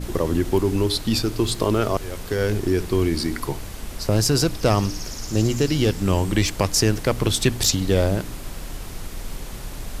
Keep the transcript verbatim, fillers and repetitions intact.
Pravděpodobností se to stane a jaké je to riziko? Stále se zeptám, není tedy jedno, když pacientka prostě přijde